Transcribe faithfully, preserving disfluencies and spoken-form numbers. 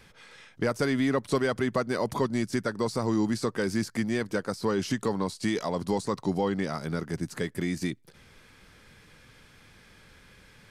Viacerí výrobcovia, prípadne obchodníci tak dosahujú vysoké zisky nie vďaka svojej šikovnosti, ale v dôsledku vojny a energetickej krízy.